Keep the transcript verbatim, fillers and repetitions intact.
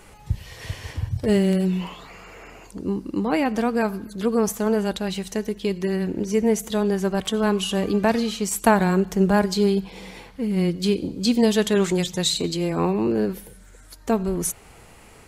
Moja droga w drugą stronę zaczęła się wtedy, kiedy z jednej strony zobaczyłam, że im bardziej się staram, tym bardziej dziwne rzeczy również też się dzieją. To był